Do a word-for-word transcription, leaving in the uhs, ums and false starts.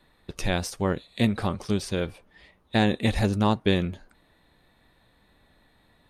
The tests were inconclusive, and it has not been